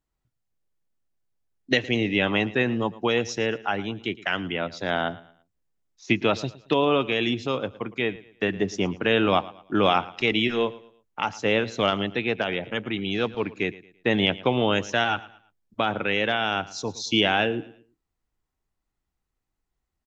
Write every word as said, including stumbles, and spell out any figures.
Definitivamente no puede ser alguien que cambia, o sea, si tú haces todo lo que él hizo es porque desde siempre lo has, lo has querido hacer, solamente que te habías reprimido porque tenías como esa barrera social